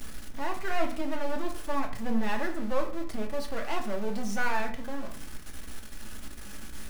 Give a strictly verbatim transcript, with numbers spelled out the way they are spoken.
After I have given a little thought to the matter, the boat will take us wherever we desire to go.